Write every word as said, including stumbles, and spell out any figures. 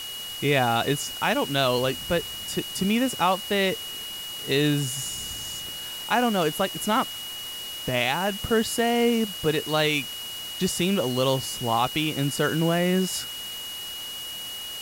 Yeah, it's I don't know, like, but to to me this outfit is I don't know, it's like it's not bad per se, but it like just seemed a little sloppy in certain ways.